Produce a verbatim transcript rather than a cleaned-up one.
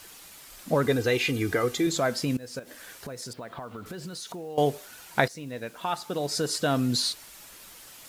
organization you go to. So I've seen this at places like Harvard Business School. I've seen it at hospital systems.